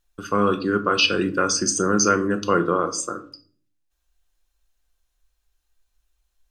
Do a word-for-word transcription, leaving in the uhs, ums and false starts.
فراگیر بشری در سیستم زمین پایدار هستند.